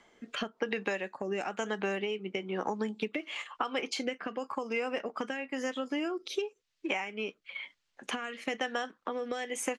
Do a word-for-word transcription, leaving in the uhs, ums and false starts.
Tatlı bir börek oluyor. Adana böreği mi deniyor onun gibi. Ama içinde kabak oluyor ve o kadar güzel oluyor ki yani tarif edemem ama maalesef